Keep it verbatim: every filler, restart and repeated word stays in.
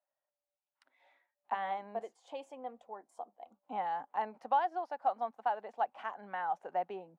And but it's chasing them towards something. Yeah, and Tobias also comes on to the fact that it's like cat and mouse, that they're being